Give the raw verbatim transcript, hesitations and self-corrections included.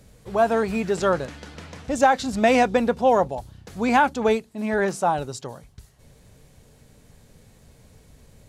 whether he deserted. His actions may have been deplorable. We have to wait and hear his side of the story.